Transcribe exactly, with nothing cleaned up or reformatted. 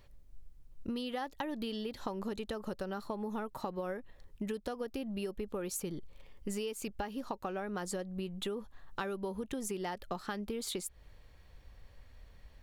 মিৰাট আৰু দিল্লীত সংঘটিত ঘটনাসমূহৰ খবৰ দ্ৰুতগতিত বিয়পি পৰিছিল, যিয়ে চিপাহীসকলৰ মাজত বিদ্ৰোহ আৰু বহুতো জিলাত অশান্তিৰ সৃষ্টি কৰিছিল।